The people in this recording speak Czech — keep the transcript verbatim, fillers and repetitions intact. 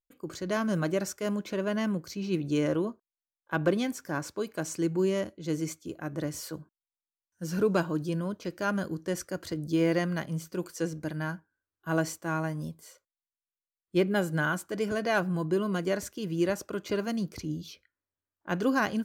předáme Maďarskému Červenému kříži v Děru a brněnská spojka slibuje, že zjistí adresu. Zhruba hodinu čekáme u Teska před Děrem na instrukce z Brna, ale stále nic. Jedna z nás tedy hledá v mobilu maďarský výraz pro Červený kříž a druhá